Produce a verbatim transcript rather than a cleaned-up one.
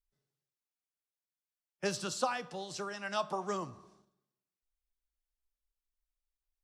His disciples are in an upper room.